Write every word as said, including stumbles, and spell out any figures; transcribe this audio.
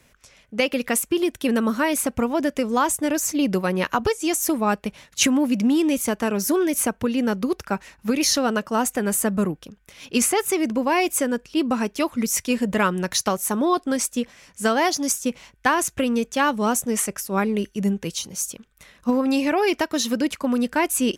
Декілька з підлітків намагаються проводити власне розслідування, аби з'ясувати, чому відмінниця та розумниця Поліна Дудка вирішила накласти на себе руки. І все це відбувається на тлі багатьох людських драм на кшталт самотності, залежності та сприйняття власної сексуальної ідентичності. Головні герої також ведуть комунікації